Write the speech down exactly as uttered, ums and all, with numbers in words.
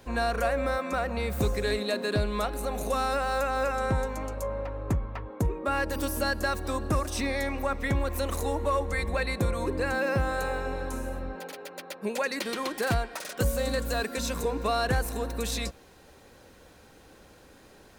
ناڕای مەمانی فکرەی لە دەرەن مەغزم خوان بعد تو صدفت و برچیم و پیم وتن خوبه و بید ولی درودن ولی درودن قصه لترکش خون پارس خودکشی